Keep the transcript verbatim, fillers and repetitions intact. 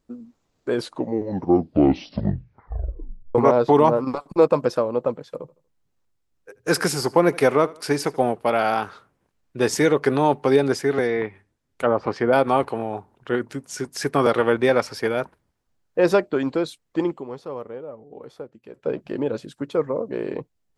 Es como un rockbuster. Rock más, más, puro. no, no tan pesado, no tan pesado. Es que se supone que rock se hizo como para decir lo que no podían decirle a la sociedad, ¿no? Como re- si- signo de rebeldía a la sociedad. Exacto, y entonces tienen como esa barrera o esa etiqueta de que, mira, si escuchas rock, eh,